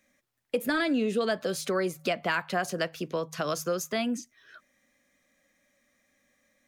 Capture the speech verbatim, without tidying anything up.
it's not unusual that those stories get back to us or that people tell us those things.